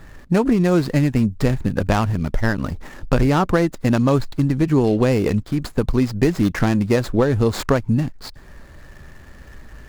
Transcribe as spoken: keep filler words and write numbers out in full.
Nobody knows anything definite about him apparently, but he operates in a most individual way and keeps the police busy trying to guess where he'll strike next.